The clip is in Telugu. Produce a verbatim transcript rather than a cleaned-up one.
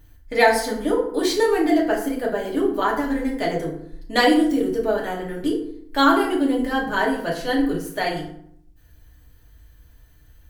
రాష్ట్రంలో ఉష్ణమండల పసిరిక బయలు వాతావరణం కలదు. నైరుతి రుతుపవనాల నుండి కాలానుగుణంగా భారీ వర్షాలు కురుస్తాయి.